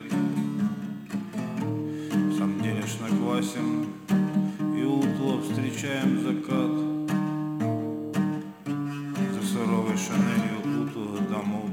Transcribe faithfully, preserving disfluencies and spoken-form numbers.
Сам денежно квасим и утло встречаем закат. За суровой шинелью укуту домов